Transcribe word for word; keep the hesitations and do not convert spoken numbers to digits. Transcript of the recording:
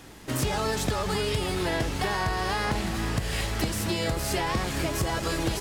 Делаю, чтобы иногда ты снился хотя бы мне.